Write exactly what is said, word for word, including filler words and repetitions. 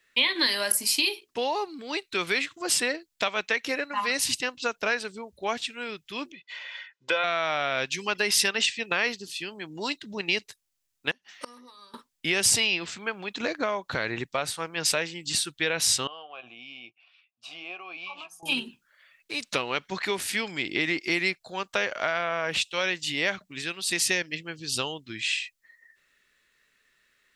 Pena, eu assisti? Pô, muito, eu vejo com você. Tava até querendo ver Tá. esses tempos atrás, eu vi um corte no YouTube da de uma das cenas finais do filme, muito bonita, né. Aham. E assim, o filme é muito legal, cara, ele passa uma mensagem de superação ali, de Como heroísmo. assim? Então, é porque o filme, ele ele conta a história de Hércules, eu não sei se é a mesma visão dos